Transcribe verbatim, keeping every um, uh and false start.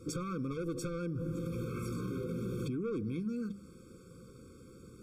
time and all the time. Do you really mean that?